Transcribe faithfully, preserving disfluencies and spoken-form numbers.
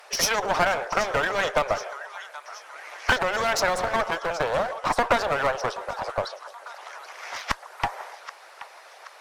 주시려고 하는 그런 면류관이 있단 말이에요. 그 면류관을 제가 설명을 드릴 건데 다섯 가지 면류관이 주어집니다. 다섯 가지.